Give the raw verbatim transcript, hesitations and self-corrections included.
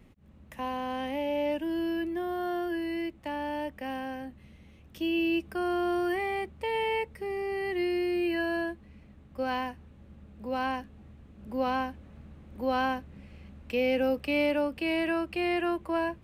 カエルの歌が聞こえてくるよ。グワグワグワグワゲロゲロゲロゲログワ。